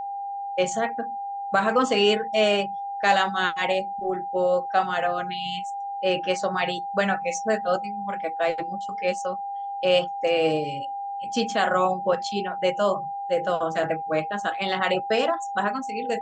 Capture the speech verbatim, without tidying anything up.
Exacto. Vas a conseguir eh, calamares, pulpo, camarones, eh, queso amarillo, bueno, queso de todo tipo, porque acá hay mucho queso, este, chicharrón, cochino, de todo, de todo. O sea, te puedes casar. En las areperas vas a conseguir de